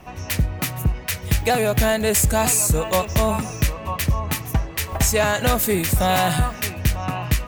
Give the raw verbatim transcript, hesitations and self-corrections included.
Girl, you can discuss, so oh oh. See, I know feel fine.